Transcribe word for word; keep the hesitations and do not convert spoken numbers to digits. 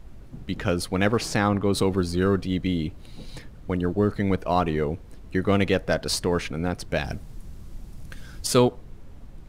because whenever sound goes over zero D B, when you're working with audio, you're going to get that distortion, and that's bad. So